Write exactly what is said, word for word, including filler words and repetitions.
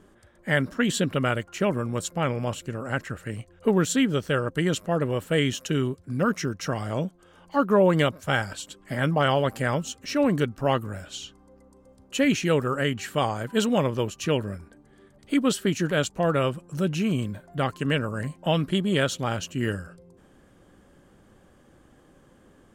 and pre-symptomatic children with spinal muscular atrophy who receive the therapy as part of a phase two NURTURE trial are growing up fast and, by all accounts, showing good progress. Chase Yoder, age five, is one of those children. He was featured as part of The Gene documentary on P B S last year.